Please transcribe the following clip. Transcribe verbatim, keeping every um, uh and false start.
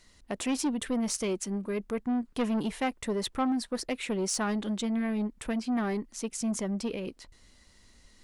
A treaty between the States and Great Britain giving effect to this promise was actually signed on January twenty-ninth, sixteen seventy-eight.